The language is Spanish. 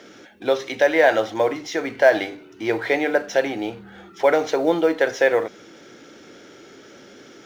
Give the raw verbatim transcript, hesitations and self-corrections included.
Los italianos Maurizio Vitali y Eugenio Lazzarini fueron segundo y tercero.